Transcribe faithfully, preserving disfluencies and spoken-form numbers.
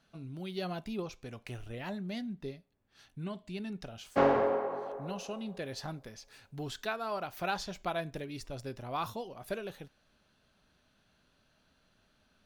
muy llamativos, pero que realmente no tienen trasfondo, no son interesantes. Buscad ahora frases para entrevistas de trabajo, hacer el ejercicio.